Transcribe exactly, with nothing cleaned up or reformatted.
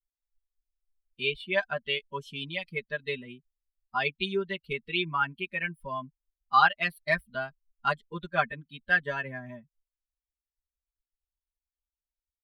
Asia ਅਤੇ Oceania ਖੇਤਰ ਦੇ ਲਈ ਆਈ ਟੀ ਯੂ ਦੇ ਖੇਤਰੀ ਮਾਨਕੀਕਰਣ ਫੋਰਮ ਆਰ ਐੱਸ ਐੱਫ ਦਾ ਅੱਜ ਉਦਘਾਟਨ ਕੀਤਾ ਜਾ ਰਿਹਾ ਹੈ।